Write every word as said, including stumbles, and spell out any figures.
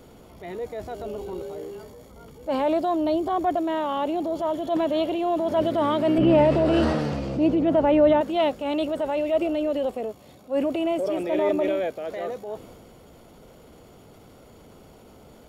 पहले कैसा चंद्रकुंड था? पहले तो नहीं था, बट मैं आ रही हूँ दो साल से तो मैं देख रही हूँ, दो साल से तो हाँ गंदगी है थोड़ी, बीच बीच में सफाई हो जाती है, कहने की सफाई हो जाती है, नहीं होती तो फिर वही रूटीन है इस चीज़ का नॉर्मल।